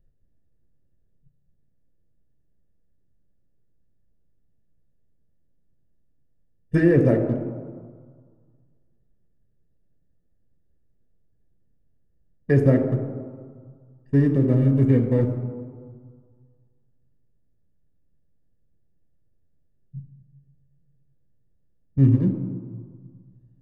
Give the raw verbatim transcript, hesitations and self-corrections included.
Sí, exacto. Exacto. Sí, totalmente cierto eso. Ujú.